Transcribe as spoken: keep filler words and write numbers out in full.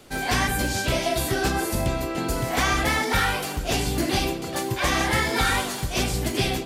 Das ist Jesus. Erallein ist für mich, erallein ist für dich.